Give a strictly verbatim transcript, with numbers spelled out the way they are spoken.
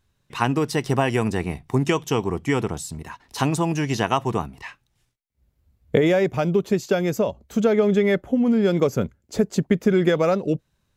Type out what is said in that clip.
반도체 개발 경쟁에 본격적으로 뛰어들었습니다. 장성주 기자가 보도합니다. 에이아이 반도체 시장에서 투자 경쟁에 포문을 연 것은 챗지피티를 개발한 오